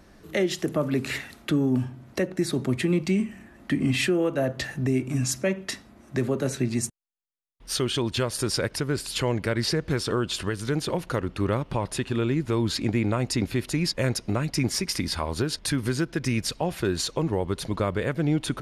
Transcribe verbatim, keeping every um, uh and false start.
urge the public to take this opportunity to ensure that they inspect the voters' register. Social justice activist John Garisep has urged residents of Karutura, particularly those in the nineteen fifties and nineteen sixties houses, to visit the Deeds Office on Robert Mugabe Avenue to